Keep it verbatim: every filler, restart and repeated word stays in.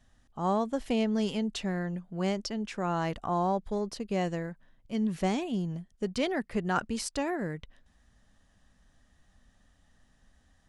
All the family in turn went and tried, all pulled together. In vain. The dinner could not be stirred.